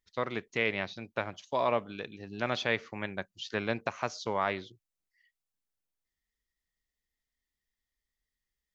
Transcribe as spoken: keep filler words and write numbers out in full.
اختار للتاني عشان انت هتشوفه اقرب ل- للي انا شايفه منك، مش للي انت حاسه وعايزه.